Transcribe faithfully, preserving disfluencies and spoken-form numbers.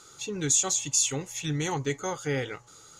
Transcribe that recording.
Film de science-fiction filmé en décors réels.